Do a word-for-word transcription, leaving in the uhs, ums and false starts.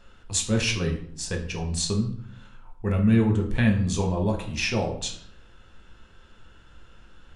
especially, said Johnson, when a meal depends on a lucky shot.